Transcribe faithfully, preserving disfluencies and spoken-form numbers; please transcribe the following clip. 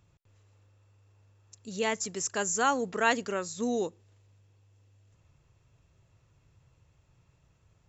я тебе сказал убрать грозу